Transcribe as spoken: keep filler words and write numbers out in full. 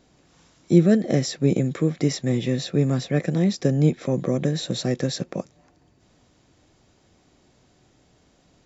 even as we improve these measures we must recognise the need for broader societal support